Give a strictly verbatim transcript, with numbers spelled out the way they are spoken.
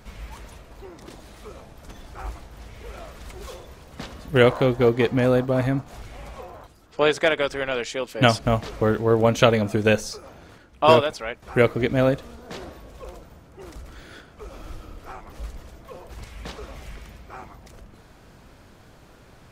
Ryoko, go get meleeed by him. Well, he's got to go through another shield phase. No, no, we're we're one-shotting him through this. Oh, Ryoko, that's right. Ryoko, get meleeed.